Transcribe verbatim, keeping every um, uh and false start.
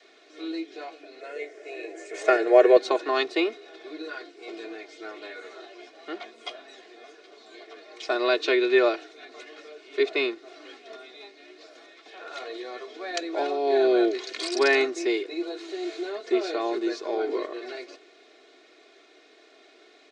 Split of nineteen. And what about soft nineteen? Good luck in the next round. Hmm? So let's check the dealer. fifteen. Ah, you're very well oh, twenty. This round is over.